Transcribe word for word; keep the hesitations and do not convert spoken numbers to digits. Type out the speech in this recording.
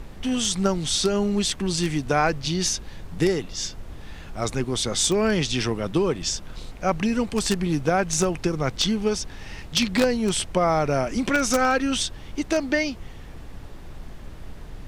não são exclusividades deles. As negociações de jogadores abriram possibilidades alternativas de ganhos para empresários e também